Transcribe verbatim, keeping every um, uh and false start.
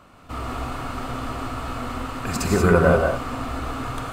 is to get rid of that